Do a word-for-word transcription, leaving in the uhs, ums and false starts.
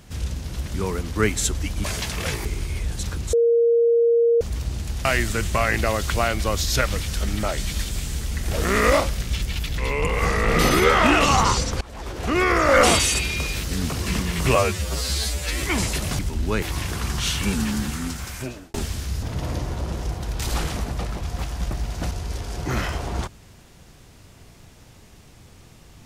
Your embrace of the evil play has cons- Ties that bind our clans are severed tonight. Blood. Evil way. Shin, you fool.